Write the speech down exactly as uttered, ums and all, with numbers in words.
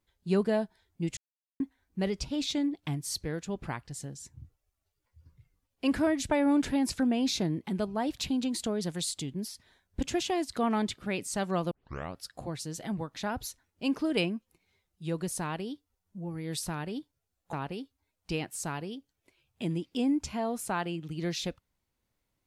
yoga, nutrition, meditation, and spiritual practices. Encouraged by her own transformation and the life-changing stories of her students, Patricia has gone on to create several other routes, courses, and workshops, including Yoga Sati, Warrior Sati, Sati, Dance Sati, and the Intel Sati Leadership